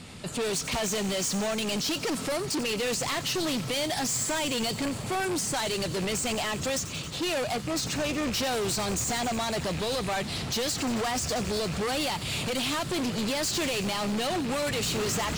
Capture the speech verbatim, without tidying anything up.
Fierce cousin this morning, and she confirmed to me there's actually been a sighting, a confirmed sighting of the missing actress here at this Trader Joe's on Santa Monica Boulevard, just west of La Brea. It happened yesterday. Now, no word if she was actually